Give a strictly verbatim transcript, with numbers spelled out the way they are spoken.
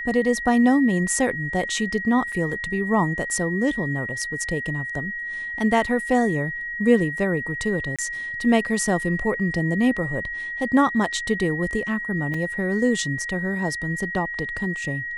but it is by no means certain that she did not feel it to be wrong that so little notice was taken of them, and that her failure, really very gratuitous, to make herself important in the neighbourhood, had not much to do with the acrimony of her allusions to her husband's adopted country.